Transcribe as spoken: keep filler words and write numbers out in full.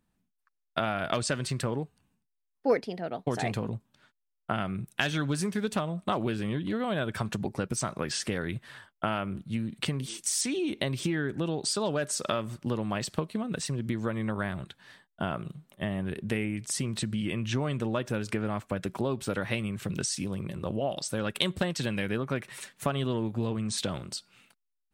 Uh, oh, seventeen total? fourteen total. fourteen sorry. total. Um, as you're whizzing through the tunnel, not whizzing, you're, you're going at a comfortable clip. It's not like scary. Um, you can see and hear little silhouettes of little mice Pokemon that seem to be running around. Um, and they seem to be enjoying the light that is given off by the globes that are hanging from the ceiling and the walls. They're like implanted in there. They look like funny little glowing stones.